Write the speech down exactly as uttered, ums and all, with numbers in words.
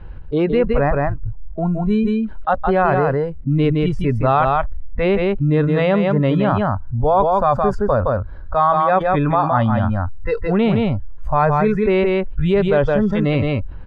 ਇਹਦੇ ਪ੍ਰੈਂਤ उनकी अत्यारे नीति सिद्धार्थ ते निर्णयम जनेया बॉक्स ऑफिस पर कामयाब फिल्मां आईयां ते उन्हें फाजिल ते प्रियदर्शन ने